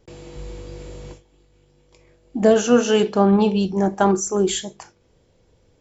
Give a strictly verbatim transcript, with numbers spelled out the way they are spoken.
да жужжит он, не видно там, слышит.